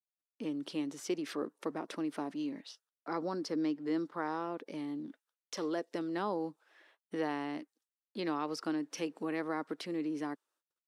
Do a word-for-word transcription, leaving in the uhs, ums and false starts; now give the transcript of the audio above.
in Kansas City for, for about twenty-five years. I wanted to make them proud and to let them know that, you know, I was going to take whatever opportunities I